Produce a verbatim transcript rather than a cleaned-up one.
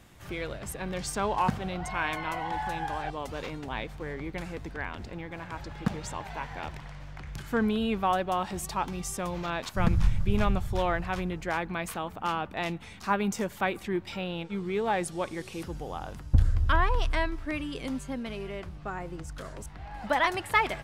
fearless, and there's so often in time, not only playing volleyball but in life, where you're going to hit the ground and you're going to have to pick yourself back up. For me, volleyball has taught me so much, from being on the floor and having to drag myself up and having to fight through pain. You realize what you're capable of. I am pretty intimidated by these girls, but I'm excited.